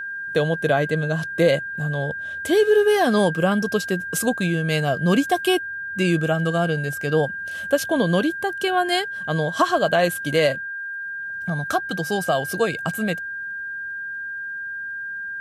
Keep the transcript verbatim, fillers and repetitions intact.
って思ってるアイテムがあって、あの、テーブルウェアのブランドとしてすごく有名なのりたけっていうブランドがあるんですけど、私こののりたけはね、あの、母が大好きで、あの、カップとソーサーをすごい集めて、